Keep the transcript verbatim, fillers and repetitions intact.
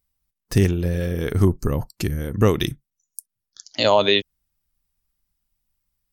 till eh, Hooper och eh, Brody. Ja, det är